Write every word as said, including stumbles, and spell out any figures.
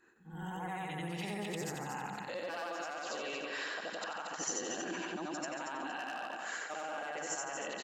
And the characters are not. That was actually a tough decision. No one's gonna find that out. But I decided